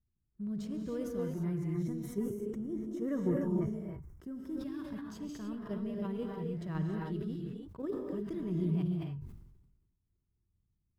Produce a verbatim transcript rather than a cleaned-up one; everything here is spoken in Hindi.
मुझे तो इस ऑर्गेनाइजेशन से इतनी चिढ़ होती है क्योंकि यहाँ अच्छे काम करने वाले कर्मचारियों की भी कोई कद्र नहीं है।